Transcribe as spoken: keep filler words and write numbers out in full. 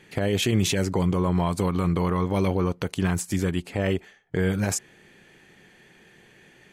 hely, és én is ezt gondolom az Orlandóról, valahol ott a kilenc-tizedik hely lesz.